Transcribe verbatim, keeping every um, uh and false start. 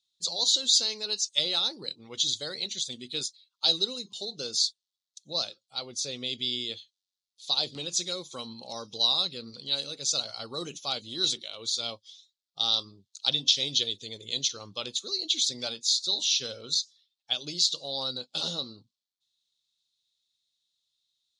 It's also saying that it's A I written, which is very interesting because I literally pulled this, what, I would say maybe five minutes ago from our blog. And, you know, like I said, I, I wrote it five years ago, so um, I didn't change anything in the interim. But it's really interesting that it still shows, at least on um,